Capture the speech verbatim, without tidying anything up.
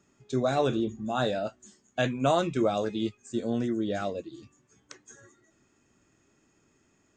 duality, Maya, and non-duality, the only reality.